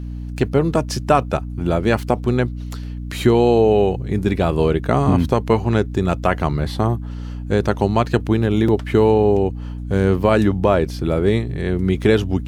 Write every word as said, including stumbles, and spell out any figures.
και παίρνουν τα τσιτάτα, δηλαδή αυτά που είναι πιο ιντρικαδόρικα, mm. αυτά που έχουν την ατάκα μέσα, ε, τα κομμάτια που είναι λίγο πιο ε, value bites, δηλαδή ε, μικρές,